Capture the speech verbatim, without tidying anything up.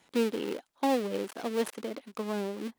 duty always elicited a groan.